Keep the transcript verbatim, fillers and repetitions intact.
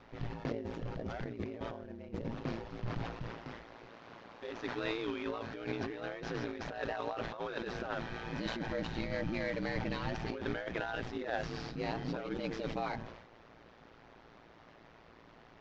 It's, it's pretty beautiful and amazing. Basically, we love doing these relay races, and we decided to have a lot of fun with it this time. Is this your first year here at American Odyssey? With American Odyssey, yes. Yeah? So what do you think so far?